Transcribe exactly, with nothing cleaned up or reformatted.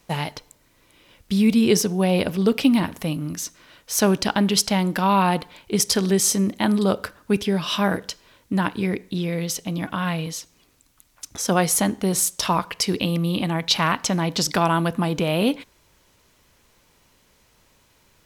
that beauty is a way of looking at things. So to understand God is to listen and look with your heart, not your ears and your eyes. So I sent this talk to Amy in our chat, and I just got on with my day.